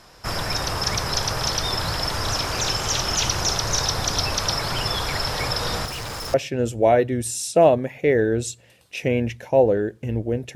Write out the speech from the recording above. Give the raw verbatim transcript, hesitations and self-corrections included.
The question is, why do some hairs change color in winter?